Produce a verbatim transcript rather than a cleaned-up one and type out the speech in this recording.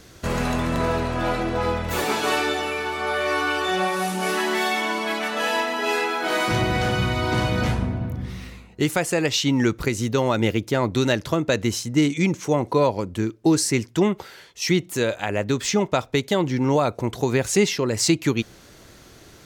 Et face à la Chine, le président américain Donald Trump a décidé une fois encore de hausser le ton suite à l'adoption par Pékin d'une loi controversée sur la sécurité.